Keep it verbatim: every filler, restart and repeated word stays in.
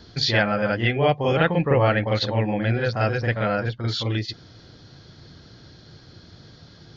Valenciana de la Llengua podrà comprovar en qualsevol moment les dades declarades pel sol·licitant.